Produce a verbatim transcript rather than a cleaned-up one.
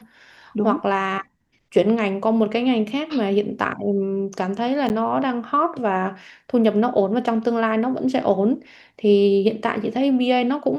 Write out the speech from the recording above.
Đúng. hoặc là chuyển ngành qua một cái ngành khác mà hiện tại ừm, cảm thấy là nó đang hot và thu nhập nó ổn và trong tương lai nó vẫn sẽ ổn. Thì hiện tại chị thấy bê a nó cũng